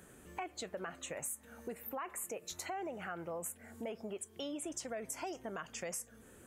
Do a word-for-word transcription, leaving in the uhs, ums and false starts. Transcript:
Edge of the mattress with flag stitch turning handles, making it easy to rotate the mattress